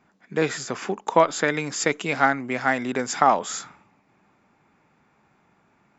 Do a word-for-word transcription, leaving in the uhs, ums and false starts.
there is a food court selling Sekihan behind Lyndon's house